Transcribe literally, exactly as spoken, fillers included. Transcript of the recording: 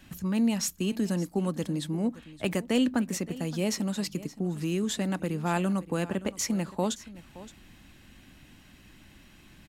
μαθημένοι αστεί του ιδονικού μοντερνισμού εγκατέλειπαν τις επιταγές ενός ασκητικού βίου σε ένα περιβάλλον όπου έπρεπε συνεχώς